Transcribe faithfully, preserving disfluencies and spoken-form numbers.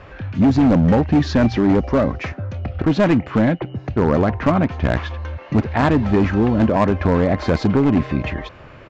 using a multi-sensory approach, presenting print or electronic text with added visual and auditory accessibility features.